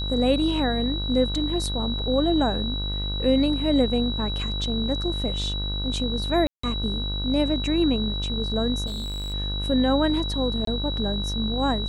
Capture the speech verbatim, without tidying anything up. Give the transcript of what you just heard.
The lady heron lived in her swamp all alone, earning her living by catching little fish, and she was very happy, never dreaming that she was lonesome, for no one had told her what lonesome was.